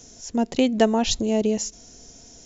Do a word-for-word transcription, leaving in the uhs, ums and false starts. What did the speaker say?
смотреть домашний арест